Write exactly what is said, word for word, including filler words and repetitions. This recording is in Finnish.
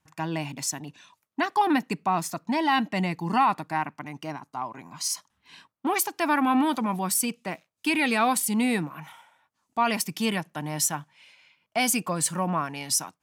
lehdessä, niin nämä kommenttipalstat, ne lämpenee kuin raatokärpänen kevätauringossa. Muistatte varmaan muutama vuosi sitten kirjailija Ossi Nyman paljasti kirjoittaneensa esikoisromaaninsa